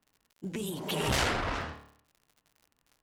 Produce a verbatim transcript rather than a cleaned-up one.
Beacon.